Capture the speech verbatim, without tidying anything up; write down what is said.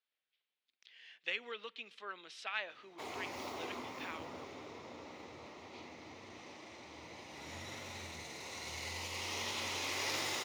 They were looking for a Messiah who would bring political power.